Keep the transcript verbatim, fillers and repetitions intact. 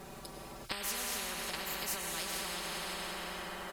As you'll hear, Beth is a lifelong